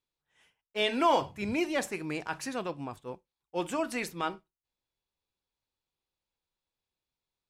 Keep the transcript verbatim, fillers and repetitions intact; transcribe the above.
Ενώ την ίδια στιγμή, αξίζει να το πούμε αυτό, ο George Eastman